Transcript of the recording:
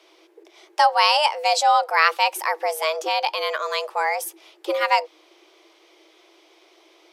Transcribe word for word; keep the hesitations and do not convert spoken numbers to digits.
The way visual graphics are presented in an online course can have a